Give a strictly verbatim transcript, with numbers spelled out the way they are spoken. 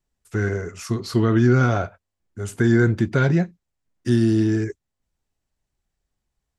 este, su, su bebida este, identitaria. Y